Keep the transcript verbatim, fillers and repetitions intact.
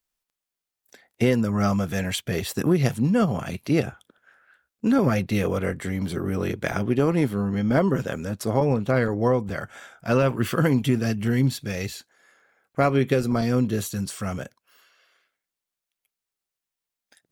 in the realm of inner space that we have no idea. No idea what our dreams are really about. We don't even remember them. That's a whole entire world there. I love referring to that dream space, probably because of my own distance from it.